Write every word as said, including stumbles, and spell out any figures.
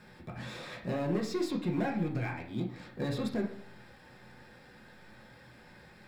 Eh, nel senso che Mario Draghi eh, sostanzialmente